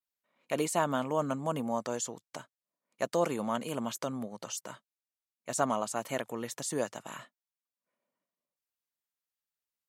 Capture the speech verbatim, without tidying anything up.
ja lisäämään luonnon monimuotoisuutta ja torjumaan ilmastonmuutosta, ja samalla saat herkullista syötävää.